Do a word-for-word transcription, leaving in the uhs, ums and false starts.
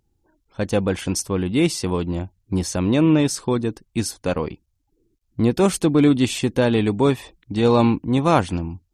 Хотя большинство людей сегодня, несомненно, исходят из второй. Не то чтобы люди считали любовь делом неважным,